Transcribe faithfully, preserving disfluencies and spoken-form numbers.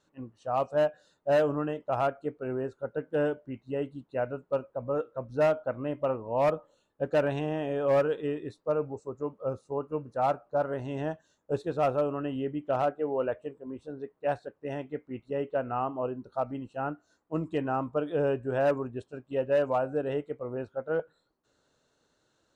इंकशाफ है। उन्होंने कहा कि परवेज़ खट्टक पीटीआई की क़यादत पर कब्ज़ा करने पर गौर कर रहे हैं और इस पर वो सोचो सोचो विचार कर रहे हैं। इसके साथ साथ उन्होंने ये भी कहा कि वो इलेक्शन कमीशन से कह सकते हैं कि पीटीआई का नाम और इंतखाबी निशान उनके नाम पर जो है वो रजिस्टर किया जाए। वाज़ेह रहे कि परवेज़ खट्टक